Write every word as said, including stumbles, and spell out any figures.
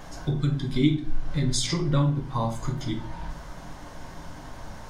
opened the gate and strode down the path quickly.